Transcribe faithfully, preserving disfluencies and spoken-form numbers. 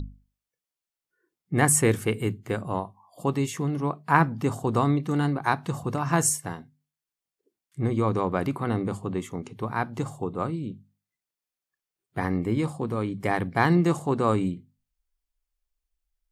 نه صرف ادعا، خودشون رو عبد خدا میدونن و عبد خدا هستن. اینو یادآوری کنن به خودشون که تو عبد خدایی، بنده خدایی، در بند خدایی.